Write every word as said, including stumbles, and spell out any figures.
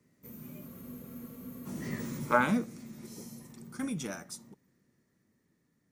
Alright. Creamy Jacks.